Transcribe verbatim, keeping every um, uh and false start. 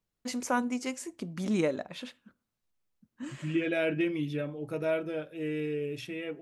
Şimdi sen diyeceksin ki bilyeler. Bilyeler demeyeceğim. O kadar da e, şeye